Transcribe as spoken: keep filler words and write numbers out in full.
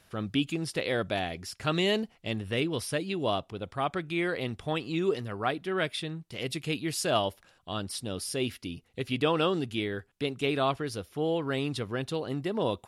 From beacons to airbags, come in and they will set you up with the proper gear and point you in the right direction to educate yourself on snow safety. If you don't own the gear, Bentgate offers a full range of rental and demo equipment